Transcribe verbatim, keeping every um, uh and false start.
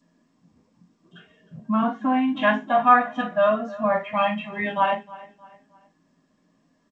Mostly just the hearts of those who are trying to realize